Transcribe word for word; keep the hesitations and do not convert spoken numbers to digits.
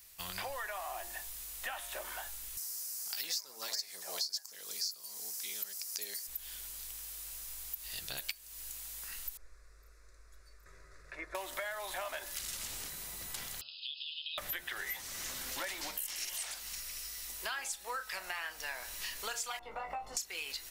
Oh no. Pour it on. Dust them. I used to like to hear voices clearly, so it will be right there. And back. Keep those barrels humming. A victory. Ready with... Nice work, Commander. Looks like you're back up to speed.